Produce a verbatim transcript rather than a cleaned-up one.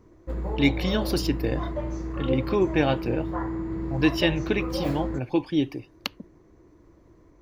Les clients sociétaires, les coopérateurs, en détiennent collectivement la propriété.